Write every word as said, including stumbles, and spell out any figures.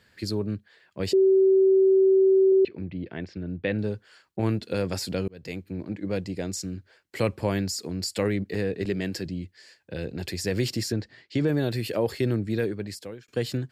Episoden euch um die einzelnen Bände und äh, was wir darüber denken und über die ganzen Plotpoints und Story-Elemente, die äh, natürlich sehr wichtig sind. Hier werden wir natürlich auch hin und wieder über die Story sprechen,